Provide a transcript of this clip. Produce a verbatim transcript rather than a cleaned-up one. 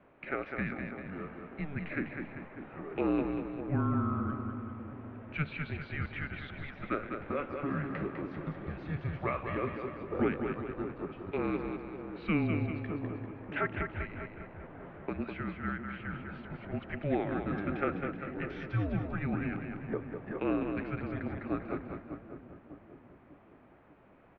Caspian indicate uh, we're just using C O two to squeeze the back. That's very good. Right, right, right. Uh, so, technically, unless you're very, very serious, which most people are, that's fantastic, it's still a real alien. Uh, except it doesn't come in contact.